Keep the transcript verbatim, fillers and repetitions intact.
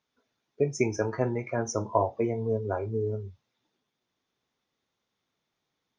เป็นสิ่งสำคัญในการส่งออกไปยังเมืองหลายเมือง